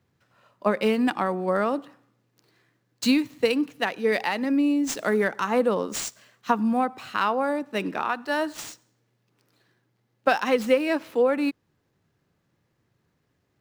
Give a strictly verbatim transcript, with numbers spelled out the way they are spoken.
or in our world? Do you think that your enemies or your idols have more power than God does? But Isaiah forty